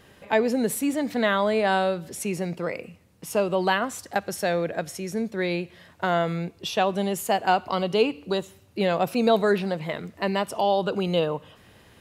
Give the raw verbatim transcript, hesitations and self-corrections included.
I was in the season finale of season three. So the last episode of season three, um, Sheldon is set up on a date with, you know, a female version of him, and that's all that we knew.